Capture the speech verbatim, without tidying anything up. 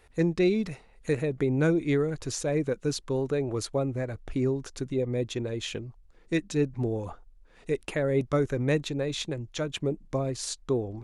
Indeed, it had been no error to say that this building was one that appealed to the imagination. It did more. It carried both imagination and judgment by storm.